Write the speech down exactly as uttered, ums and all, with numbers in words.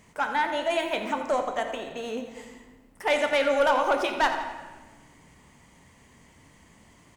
ก่อนหน้านี้ก็ยังเห็นทำตัวปกติดีใครจะไปรู้หรอว่าเขาคิดแบบ